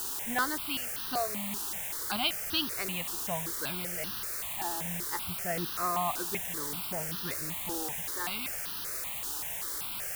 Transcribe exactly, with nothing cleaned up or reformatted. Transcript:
none of these songs, I don't think any of the songs that are in this um, episode are original songs written for the show.